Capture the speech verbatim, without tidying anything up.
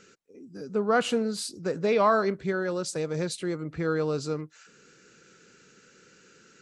the, the Russians, they are imperialists. They have a history of imperialism.